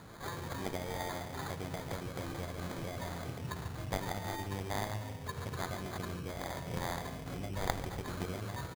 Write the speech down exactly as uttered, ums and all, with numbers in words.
negara agenda dari negara-negara dan alhamdulillah kepada negara dengan dalam kita diberikan